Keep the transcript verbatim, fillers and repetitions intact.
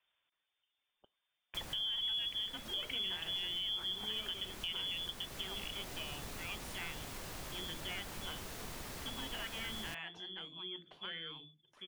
You would carry